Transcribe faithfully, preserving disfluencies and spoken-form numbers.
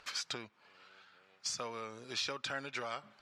too. So uh, it's your turn to drive.